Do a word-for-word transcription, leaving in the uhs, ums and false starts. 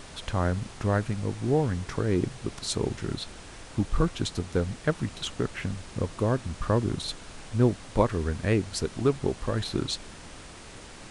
this time driving a roaring trade with the soldiers, who purchased of them every description of garden produce, milk, butter, and eggs at liberal prices.